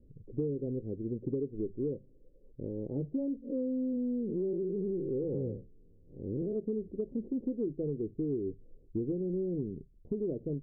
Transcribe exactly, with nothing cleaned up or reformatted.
기대감을 가지고 좀 기다려보겠고요. 어, 아시안 게임이요. 우리나라 테니스가 참 침체되어 있다는 것이 예전에는 폴리 아시안